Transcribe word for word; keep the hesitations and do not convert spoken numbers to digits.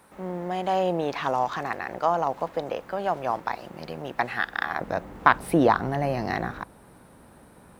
อืม ไม่ได้มีทะเลาะขนาดนั้น ก็ เราก็เป็นเด็กก็ยอม ๆ ไป ไม่ได้มีปัญหาแบบปากเสียง อะไรอย่างงั้นน่ะค่ะ